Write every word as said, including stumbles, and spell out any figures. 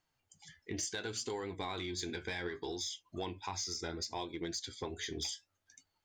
Instead of storing values into variables, one passes them as arguments to functions.